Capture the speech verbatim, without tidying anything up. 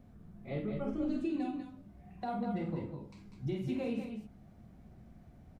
এরপর প্রশ্ন চিহ্ন, তারপর দেখো জেসিকা